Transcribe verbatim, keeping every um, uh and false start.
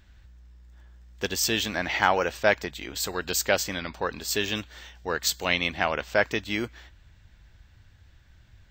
the decision and how it affected you. So we're discussing an important decision, we're explaining how it affected you,